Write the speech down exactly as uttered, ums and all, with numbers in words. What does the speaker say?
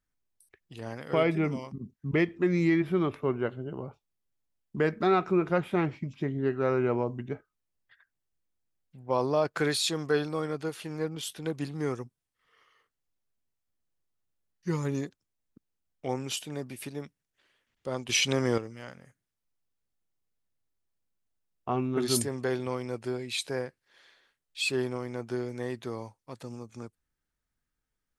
Yani öyle değil Spider, mi o? Batman'in yerisi nasıl olacak acaba? Batman hakkında kaç tane film çekecekler acaba bir de? Vallahi Christian Bale'in oynadığı filmlerin üstüne bilmiyorum. Yani onun üstüne bir film ben düşünemiyorum yani. Anladım. Christian Bale'in oynadığı işte şeyin oynadığı neydi o adamın adını